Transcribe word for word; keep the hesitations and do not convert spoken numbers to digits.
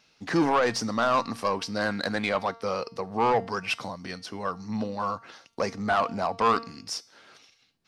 Vancouverites and the mountain folks, and then and then you have like the, the rural British Columbians who are more like mountain Albertans.